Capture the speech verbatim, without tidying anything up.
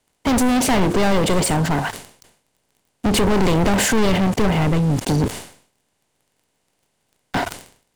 但今天下雨不要有这个想法了，你只会淋到树叶上掉下来的雨滴。